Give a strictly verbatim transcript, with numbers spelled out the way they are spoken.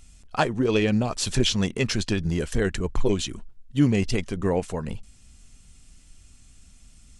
I really am not sufficiently interested in the affair to oppose you. You may take the girl for me.